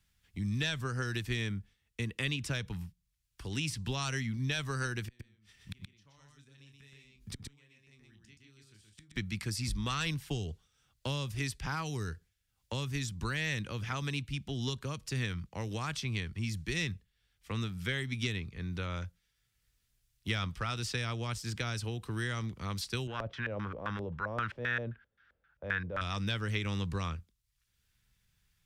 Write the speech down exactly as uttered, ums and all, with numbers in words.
You never heard of him in any type of police blotter. You never heard of him getting charged with anything, doing anything ridiculous or stupid, because he's mindful of his power, of his brand, of how many people look up to him, are watching him. He's been from the very beginning. And, uh, yeah, I'm proud to say I watched this guy's whole career. I'm I'm still watching it. I'm a, I'm a LeBron fan, and uh, I'll never hate on LeBron.